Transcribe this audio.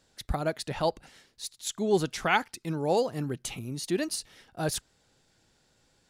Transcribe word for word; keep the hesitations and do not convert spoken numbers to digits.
products to help schools attract, enroll, and retain students. Uh,